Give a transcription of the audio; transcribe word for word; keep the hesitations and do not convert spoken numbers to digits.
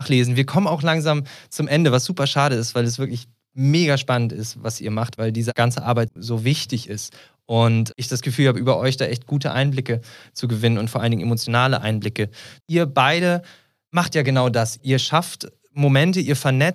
nachlesen. Wir kommen auch langsam zum Ende, was super schade ist, weil es wirklich mega spannend ist, was ihr macht, weil diese ganze Arbeit so wichtig ist. Und ich das Gefühl habe, über euch da echt gute Einblicke zu gewinnen und vor allen Dingen emotionale Einblicke. Ihr beide macht ja genau das. Ihr schafft Momente, ihr vernetzt